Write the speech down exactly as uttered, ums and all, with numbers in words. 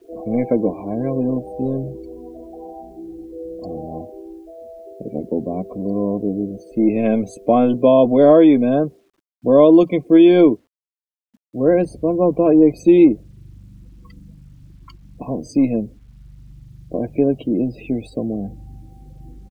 Maybe if I go higher, we don't see him. I don't know. If I go back a little, we will see him. SpongeBob, where are you, man? We're all looking for you. Where is SpongeBob dot E X E? I don't see him, but I feel like he is here somewhere.